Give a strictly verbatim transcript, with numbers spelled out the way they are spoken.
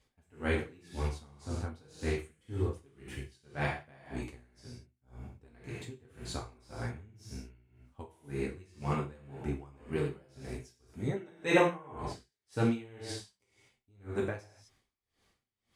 have to write at least one song. Sometimes I stay for two of the retreats, the back-to-back weekends, and um, then I get two different song assignments, and hopefully at least one of them will be one that really resonates with me. And they don't always. Some years, you know, the best